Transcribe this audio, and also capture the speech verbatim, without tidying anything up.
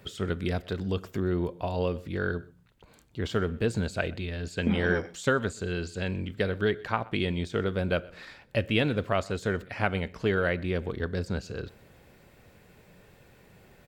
Sort of, you have to look through all of your your sort of business ideas and mm-hmm. your services, and you've got to write copy, and you sort of end up at the end of the process sort of having a clearer idea of what your business is.